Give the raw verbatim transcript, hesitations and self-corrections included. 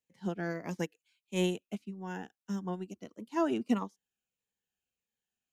I told her, I was like, "Hey, if you want, um, when we get to Langkawi, we can also"